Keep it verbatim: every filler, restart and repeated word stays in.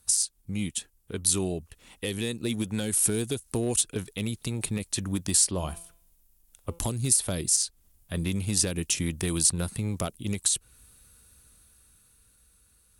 mute, absorbed, evidently with no further thought of anything connected with this life. Upon his face and in his attitude there was nothing but inexpressible